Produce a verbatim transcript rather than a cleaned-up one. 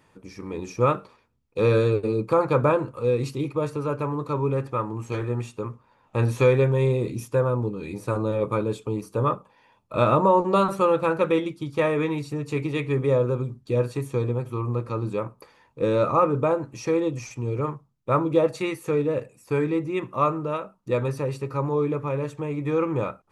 düşünmeni şu an. Ee, kanka ben e, işte ilk başta zaten bunu kabul etmem. Bunu söylemiştim. Hani söylemeyi istemem bunu. İnsanlara paylaşmayı istemem. Ee, ama ondan sonra kanka belli ki hikaye beni içine çekecek ve bir yerde bu gerçeği söylemek zorunda kalacağım. Ee, abi ben şöyle düşünüyorum. Ben bu gerçeği söyle söylediğim anda ya mesela işte kamuoyuyla paylaşmaya gidiyorum ya.